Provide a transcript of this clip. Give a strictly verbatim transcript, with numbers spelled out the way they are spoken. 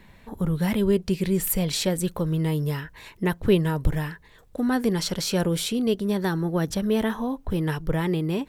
Ũrugarĩ wĩ degree Celsius ikũmi na inya na kwĩna mbura. Kuma thinacara cia rũcinĩ nginya thaa mũgwanja mĩaraho kwĩna mbura nene